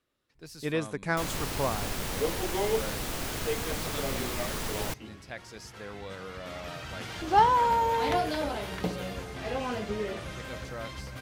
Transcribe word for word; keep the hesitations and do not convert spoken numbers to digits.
This is it is the Count's reply. In Texas, there were uh, like. Bye. I don't know what I'm doing. I don't want to do this. Pickup trucks.